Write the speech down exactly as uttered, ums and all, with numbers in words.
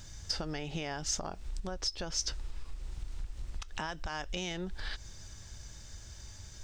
for me here. So let's just add that in.